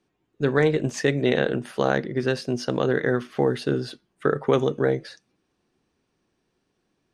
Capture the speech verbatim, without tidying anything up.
The rank insignia and flag exist in some other air forces for equivalent ranks.